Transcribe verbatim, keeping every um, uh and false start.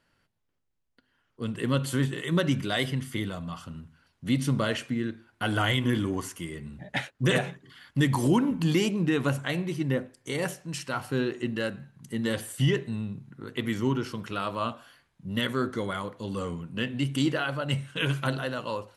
Und immer, zwisch- immer die gleichen Fehler machen, wie zum Beispiel alleine losgehen. Ja, Eine grundlegende, was eigentlich in der ersten Staffel, in der, in der vierten Episode schon klar war, never go out alone. Ne? Nicht, geh da einfach nicht alleine raus.